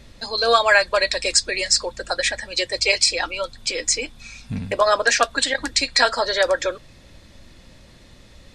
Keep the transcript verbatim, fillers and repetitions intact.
হলেও আমার একবার এটাকে এক্সপেরিয়েন্স করতে তাদের সাথে আমি যেতে চেয়েছি, আমিও চেয়েছি। এবং আমাদের সবকিছু যখন ঠিকঠাক হয়ে যাবার জন্য